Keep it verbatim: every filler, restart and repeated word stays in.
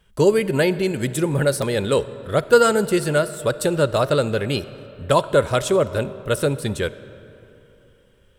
Covid nineteen విజృంభణ సమయంలో రక్తదానం చేసిన స్వచ్ఛంద దాతలందరినీ డాక్టర్ హర్షవర్ధన్ ప్రశంసించారు.